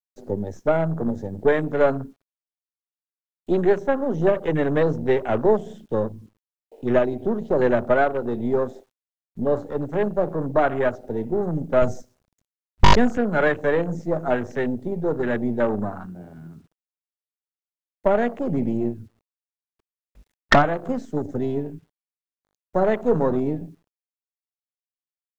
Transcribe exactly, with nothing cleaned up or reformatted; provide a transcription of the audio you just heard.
¿Cómo están? ¿Cómo se encuentran? Ingresamos ya en el mes de agosto y la liturgia de la palabra de Dios nos enfrenta con varias preguntas que hacen referencia al sentido de la vida humana. ¿Para qué vivir? ¿Para qué sufrir? ¿Para qué morir?